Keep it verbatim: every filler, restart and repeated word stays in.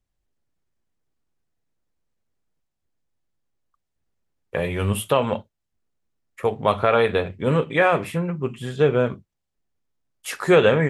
Ya Yunus da ama çok makaraydı. Yunus, ya şimdi bu dizide ben çıkıyor değil mi